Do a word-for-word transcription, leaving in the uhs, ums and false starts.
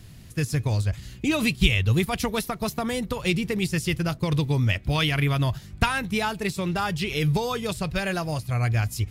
stesse cose. Io vi chiedo, vi faccio questo accostamento e ditemi se siete d'accordo con me. Poi arrivano tanti altri sondaggi e voglio sapere la vostra, ragazzi.